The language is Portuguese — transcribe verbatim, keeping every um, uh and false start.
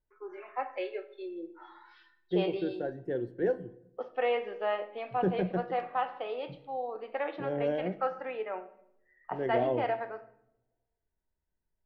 inclusive um passeio que, que Tem ele... cidade inteira, os presos? Os presos, é. Tem um passeio que você passeia, tipo, literalmente no é. trem que eles construíram. A Legal. cidade inteira foi construída.